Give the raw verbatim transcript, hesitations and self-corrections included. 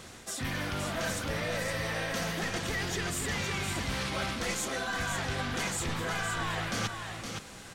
What makes me lie, what makes you cry?